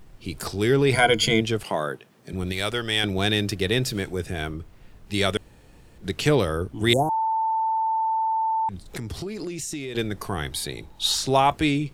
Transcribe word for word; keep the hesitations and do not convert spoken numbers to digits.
He clearly had a change of heart, and when the other man went in to get intimate with him, the other, the killer, re- completely see it in the crime scene. Sloppy,